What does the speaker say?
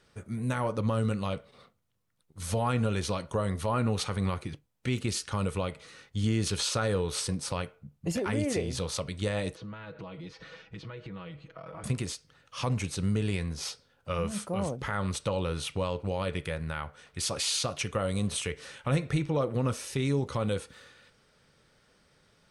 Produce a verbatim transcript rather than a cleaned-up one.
now at the moment, like vinyl is like growing. Vinyl's having like its biggest kind of like years of sales since like the eighties really? Or something. Yeah, it's mad. Like it's it's making like I think it's hundreds of millions of, oh of pounds, dollars worldwide again now. It's like such a growing industry. I think people like want to feel kind of